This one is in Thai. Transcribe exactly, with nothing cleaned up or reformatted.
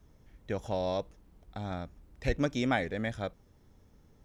เดี๋ยวขออ่าเทคเมื่อกี้ใหม่ได้ไหมครับ